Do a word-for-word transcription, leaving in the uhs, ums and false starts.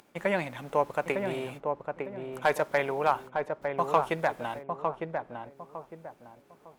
นี่ก็ยังเห็นทำตัวปกติดีตัวปกติดีใครจะไปรู้ล่ะใครจะไปรู้ว่าเขาคิดแบบนั้นว่าเขาคิดแบบนั้นว่าเขาคิดแบบนั้น